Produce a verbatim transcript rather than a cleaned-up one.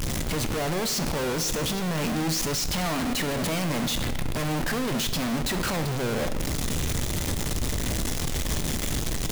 His brothers supposed that he might use this talent to advantage and encouraged him to cultivate it.